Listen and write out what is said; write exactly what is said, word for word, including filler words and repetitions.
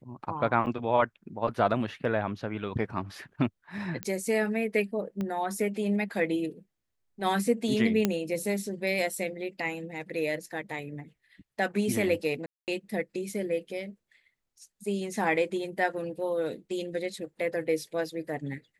आपका हाँ, काम तो बहुत बहुत ज्यादा मुश्किल है हम सभी लोगों के काम से। जैसे हमें देखो नौ से तीन में खड़ी हूँ। नौ से तीन जी भी नहीं, जैसे सुबह असेंबली टाइम है, प्रेयर्स का टाइम है, तभी से जी लेके एट थर्टी से लेके तीन साढ़े तीन तक उनको तीन बजे छुट्टे तो डिस्पर्स भी करना है।